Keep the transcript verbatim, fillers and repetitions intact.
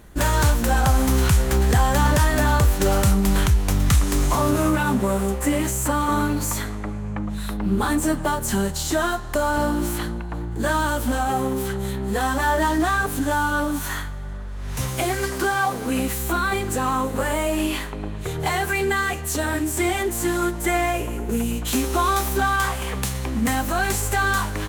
Love, love, la la la, love, love. All around world is songs, mine's about touch above. Love, love, la la la, love, love. In the glow we find our way. Every night turns into day. We keep on flying, never stop.